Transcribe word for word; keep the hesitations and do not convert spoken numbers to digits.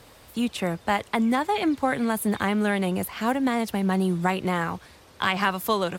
future, but another important lesson I'm learning is how to manage my money right now. I have a full load of